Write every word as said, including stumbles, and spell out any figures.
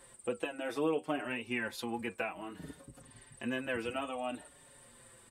But then there's a little plant right here, so we'll get that one. And then there's another one